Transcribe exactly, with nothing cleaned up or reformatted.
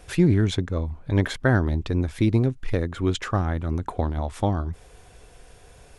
A few years ago, an experiment in the feeding of pigs was tried on the Cornell farm.